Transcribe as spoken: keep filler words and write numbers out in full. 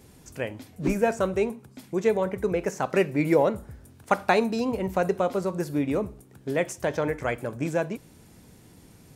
trend. These are something which I wanted to make a separate video on. For time being and for the purpose of this video, let's touch on it right now. These are the